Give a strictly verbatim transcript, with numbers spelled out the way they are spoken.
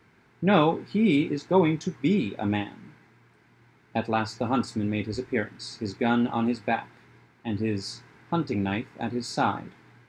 No, he is going to be a man. At last the huntsman made his appearance, his gun on his back, and his hunting knife at his side.